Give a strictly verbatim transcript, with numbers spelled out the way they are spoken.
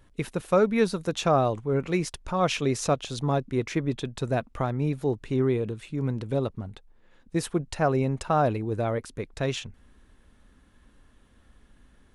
If the phobias of the child were at least partially such as might be attributed to that primeval period of human development, this would tally entirely with our expectation.